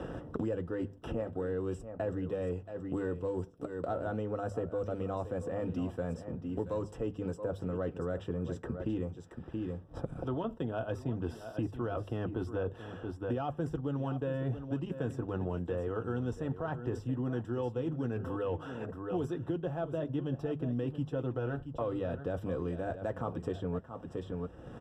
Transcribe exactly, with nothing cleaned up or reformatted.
we had a great camp where it was every day. We were both, I mean, when I say both, I mean offense and defense. We're both taking the steps in the right direction and just competing. Just competing. The one thing I, I seem to see throughout camp is that the offense would win one day, the defense would win one day, or, or in the same practice, you'd win a drill, they'd win a drill. Was it good to have that give and take and make each other better? Oh yeah, definitely. That that competition with competition with.